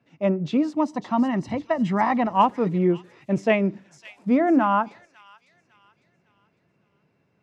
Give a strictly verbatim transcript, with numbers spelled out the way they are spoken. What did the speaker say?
And Jesus wants to come in and take that dragon off of you and saying, fear not,